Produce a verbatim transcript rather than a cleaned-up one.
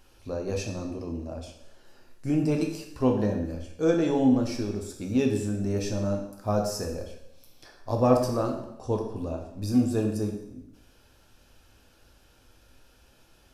yaşanan durumlar, gündelik problemler öyle yoğunlaşıyoruz ki yeryüzünde yaşanan hadiseler, abartılan korkular, bizim üzerimize